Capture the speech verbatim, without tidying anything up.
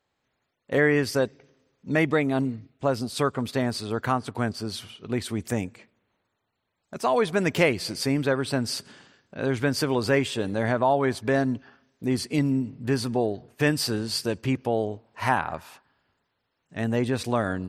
areas that may bring unpleasant circumstances or consequences, at least we think. That's always been the case, it seems, ever since there's been civilization. There have always been these invisible fences that people have, and they just learn